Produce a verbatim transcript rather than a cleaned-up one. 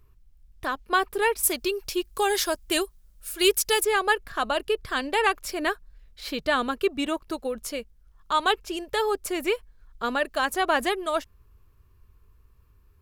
তাপমাত্রার সেটিং ঠিক করা সত্ত্বেও ফ্রিজটা যে আমার খাবারকে ঠাণ্ডা রাখছে না সেটা আমাকে বিরক্ত করছে। আমার চিন্তা হচ্ছে যে আমার কাঁচা বাজার নষ্ট